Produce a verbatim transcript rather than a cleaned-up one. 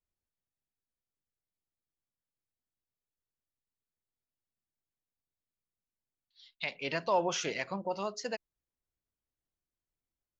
হ্যাঁ, এটা তো অবশ্যই। এখন কথা হচ্ছে